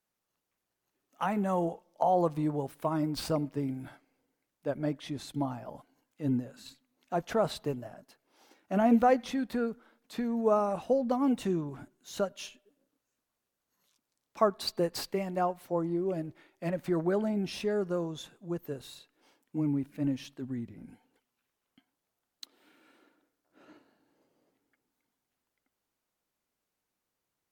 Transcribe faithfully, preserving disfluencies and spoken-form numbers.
I know all of you will find something that makes you smile in this. I trust in that. And I invite you to, to uh, hold on to such parts that stand out for you, and, and if you're willing, share those with us when we finish the reading.